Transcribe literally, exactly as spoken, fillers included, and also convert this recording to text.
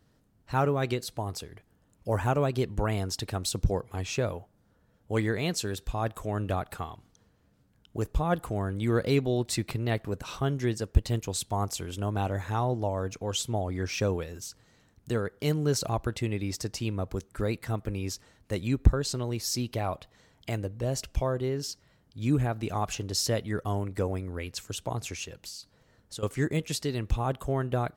How do I get sponsored? Or how do I get brands to come support my show? Well, your answer is podcorn dot com. With Podcorn, you are able to connect with hundreds of potential sponsors no matter how large or small your show is. There are endless opportunities to team up with great companies that you personally seek out, and the best part is you have the option to set your own going rates for sponsorships. So if you're interested in podcorn dot